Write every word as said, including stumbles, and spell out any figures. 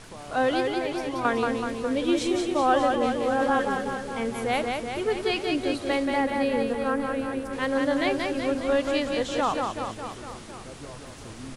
Early this morning, the magician called his for Aladdin and said he would take him to spend that day in the country, and on the next he would purchase the shop.